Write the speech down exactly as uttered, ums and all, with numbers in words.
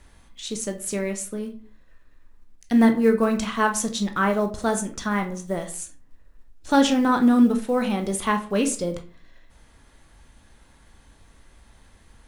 she said seriously, and that we were going to have such an idle, pleasant time as this. Pleasure not known beforehand is half wasted.